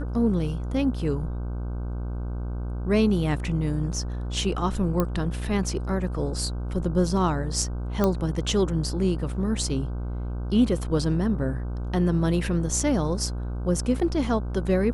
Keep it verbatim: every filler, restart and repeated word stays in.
only, thank you. Rainy afternoons, she often worked on fancy articles for the bazaars held by the Children's League of Mercy. Edith was a member, and the money from the sales was given to help the very